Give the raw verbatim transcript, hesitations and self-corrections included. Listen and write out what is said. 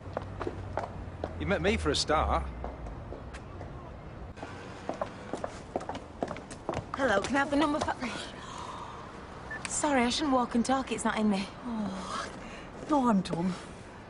You met me for a start. Hello, can I have the number for... Sorry, I shouldn't walk and talk. It's not in me. Oh, no, I'm done.